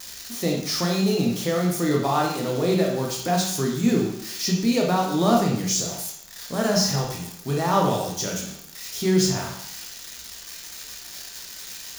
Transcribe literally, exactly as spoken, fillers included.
think training and caring for your body in a way that works best for you should be about loving yourself. Let us help you without all the judgment. Here's how.